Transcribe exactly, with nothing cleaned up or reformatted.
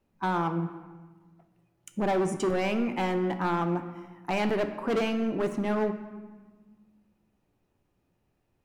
um, what I was doing, and um, I ended up quitting with no